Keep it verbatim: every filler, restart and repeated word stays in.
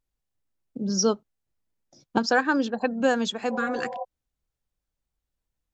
بالظبط. انا بصراحه مش بحب مش بحب اعمل اكل